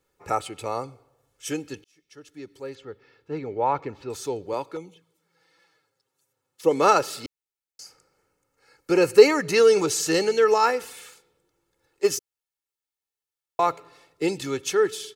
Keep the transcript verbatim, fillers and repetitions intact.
Pastor Tom, shouldn't the church be a place where they can walk and feel so welcomed? From us, yes. But if they are dealing with sin in their life, it's walk into a church